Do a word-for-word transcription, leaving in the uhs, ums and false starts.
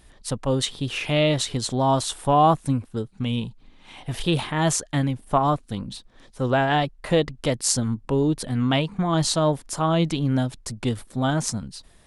Suppose he shares his lost farthing with me, if he has any farthings, so that I could get some boots and make myself tidy enough to give lessons.